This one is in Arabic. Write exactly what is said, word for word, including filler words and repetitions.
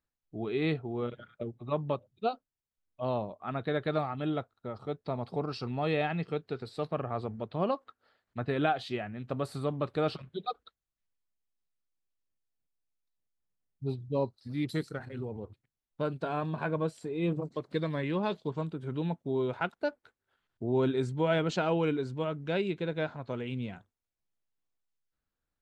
وايه و- وتظبط كده. اه انا كده كده هعمل لك خطه ما تخرش الميه، يعني خطه السفر هظبطها لك. ما تقلقش يعني، انت بس ظبط كده شنطتك. بالظبط، دي فكره حلوه برضه. فانت اهم حاجه بس ايه، ظبط كده مايوهك وشنطه هدومك وحاجتك. والاسبوع يا باشا، اول الاسبوع الجاي كده كده احنا طالعين يعني.